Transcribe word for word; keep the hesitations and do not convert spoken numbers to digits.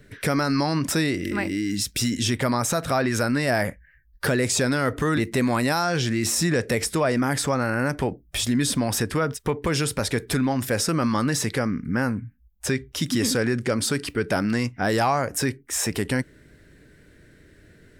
comment de monde, tu sais. Ouais. Puis j'ai commencé à travers les années à collectionner un peu les témoignages, les si, le texto IMAX, soit nanana, pour, puis je l'ai mis sur mon site web. Pas, pas juste parce que tout le monde fait ça, mais à un moment donné, c'est comme, man, tu sais, qui qui est solide comme ça, qui peut t'amener ailleurs, tu sais, c'est quelqu'un